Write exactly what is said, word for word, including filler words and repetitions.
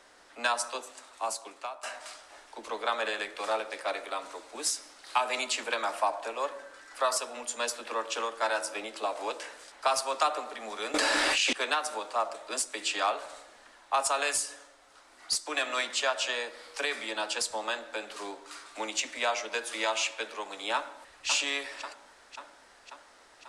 Ne-ați tot ascultat cu programele electorale pe care vi le-am propus. A venit și vremea faptelor. Vreau să vă mulțumesc tuturor celor care ați venit la vot, că ați votat în primul rând și că ne-ați votat în special. Ați ales, spunem noi, ceea ce trebuie în acest moment pentru municipiul Iași, județul Iași și pentru România. Și